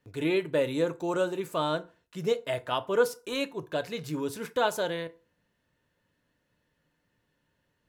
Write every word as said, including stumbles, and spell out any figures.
Great barrier coral रिफांत कितें एकापरस एक उदकांतली जीवसृश्ट आसा रे.